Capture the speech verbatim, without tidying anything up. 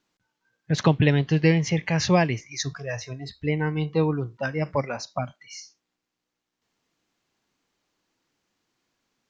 Los complementos deben ser casuales y su creación es plenamente voluntaria por las partes.